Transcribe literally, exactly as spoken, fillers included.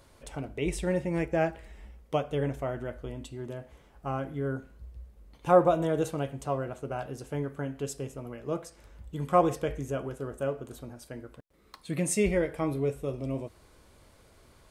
a ton of bass or anything like that, but they're going to fire directly into your there. Uh, your power button there, this one I can tell right off the bat is a fingerprint just based on the way it looks. You can probably spec these out with or without, but this one has fingerprint. So you can see here it comes with the Lenovo